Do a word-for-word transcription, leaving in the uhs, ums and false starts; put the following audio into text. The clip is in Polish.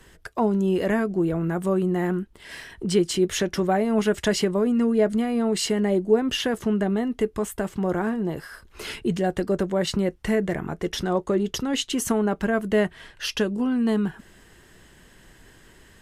Oni reagują na wojnę. Dzieci przeczuwają, że w czasie wojny ujawniają się najgłębsze fundamenty postaw moralnych. I dlatego to właśnie te dramatyczne okoliczności są naprawdę szczególnym